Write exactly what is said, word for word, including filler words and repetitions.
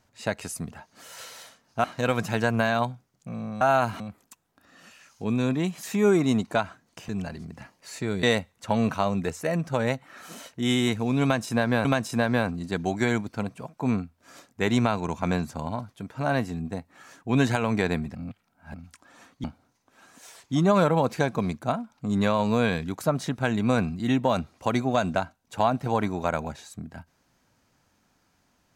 시작했습니다. 아, 여러분 잘 잤나요? 음, 아, 오늘이 수요일이니까 큰 날입니다. 수요일에 정가운데 센터에 이 오늘만 지나면 오늘만 지나면 이제 목요일부터는 조금 내리막으로 가면서 좀 편안해지는데 오늘 잘 넘겨야 됩니다. 인형 여러분 어떻게 할 겁니까? 인형을 육삼칠팔 님은 일 번 버리고 간다. 저한테 버리고 가라고 하셨습니다.